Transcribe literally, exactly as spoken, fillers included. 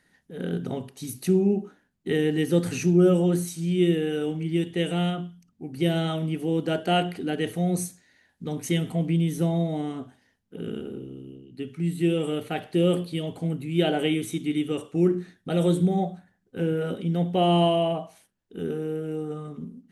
Euh, donc Tistou, euh, les autres joueurs aussi euh, au milieu de terrain ou bien au niveau d'attaque, la défense. Donc c'est une combinaison euh, euh, de plusieurs facteurs qui ont conduit à la réussite du Liverpool. Malheureusement, euh, ils n'ont pas euh,